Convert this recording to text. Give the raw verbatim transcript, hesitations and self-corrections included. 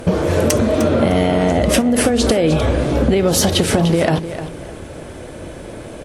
Uh, from the first day, they were such a friendly atmosphere.